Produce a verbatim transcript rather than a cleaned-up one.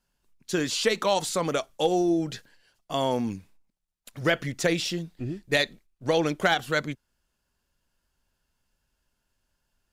to shake off some of the old um, reputation mm-hmm. that Roland Craps reputation.